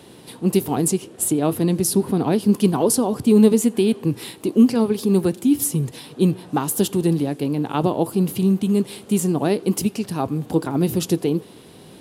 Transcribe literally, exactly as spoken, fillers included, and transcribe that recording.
Und die freuen sich sehr auf einen Besuch von euch und genauso auch die Universitäten, die unglaublich innovativ sind in Masterstudienlehrgängen, aber auch in vielen Dingen, die sie neu entwickelt haben, Programme für Studenten.